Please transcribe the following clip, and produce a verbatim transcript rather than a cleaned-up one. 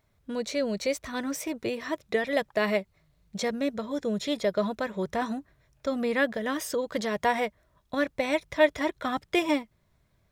मुझे ऊँचे स्थानों से बेहद डर लगता है। जब मैं बहुत ऊँची जगहों पर होता हूँ तो मेरा गला सूख जाता है और पैर थर थर कांपते हैं।